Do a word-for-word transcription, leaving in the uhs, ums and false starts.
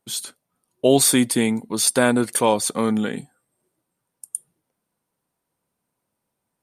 All seating was standard class only.